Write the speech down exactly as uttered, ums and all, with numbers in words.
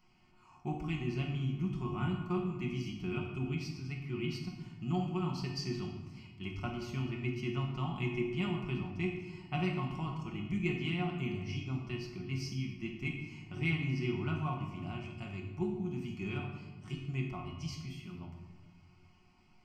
auprès des amis d'outre-Rhin comme des visiteurs, touristes et curistes, nombreux en cette saison. Les traditions et métiers d'antan étaient bien représentés, avec entre autres les bugadières et la gigantesque lessive d'été réalisée au lavoir du village avec beaucoup de vigueur, rythmée par les discussions d'emploi.